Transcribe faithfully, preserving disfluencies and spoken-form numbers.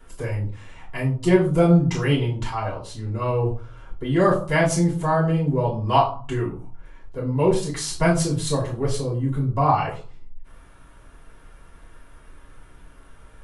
thing and give them draining tiles, you know. But your fancy farming will not do. The most expensive sort of whistle you can buy